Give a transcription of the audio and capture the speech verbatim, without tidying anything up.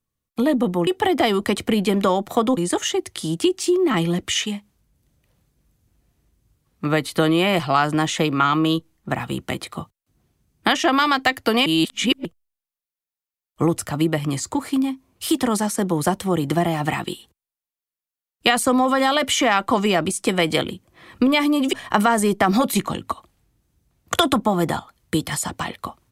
lebo boli predajú, keď prídem do obchodu, zo všetkých detí najlepšie. Veď to nie je hlas našej mamy, vraví Peťko. Naša mama takto nejíči. Ľudská vybehne z kuchyne, chytro za sebou zatvorí dvere a vraví. Ja som oveľa lepšia ako vy, aby ste vedeli. Mňa hneď vy a vás je tam hocikoľko. Kto to povedal? Pýta sa Paľko.